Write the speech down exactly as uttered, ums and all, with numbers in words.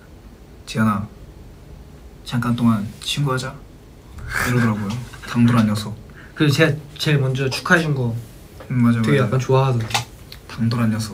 지연아 잠깐 동안 친구하자 이러더라고요. 당돌한 녀석. 그리고 제가 제일 먼저 축하해준 거 음, 맞아, 되게 맞아. 약간 좋아하던데. 당돌한 녀석.